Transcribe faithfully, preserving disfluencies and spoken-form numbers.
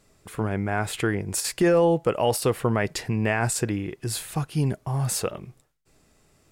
for my mastery and skill, but also for my tenacity is fucking awesome.